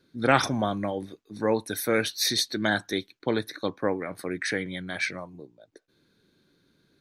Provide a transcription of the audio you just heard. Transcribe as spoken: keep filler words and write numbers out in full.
Drahomanov wrote the first systematic political program for the Ukrainian national movement.